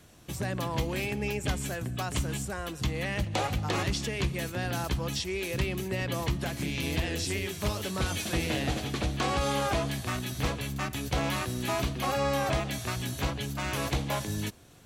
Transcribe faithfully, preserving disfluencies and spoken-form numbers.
Zem mohol iný zase v pase sám znie, ale ešte ich je veľa pod šírim nebom, taký je život mafie.